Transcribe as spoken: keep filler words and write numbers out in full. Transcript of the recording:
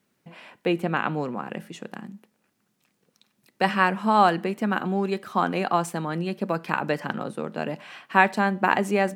بیت معمور معرفی شدند. به هر حال بیت معمور یک خانه آسمانیه که با کعبه تناظر داره، هرچند بعضی از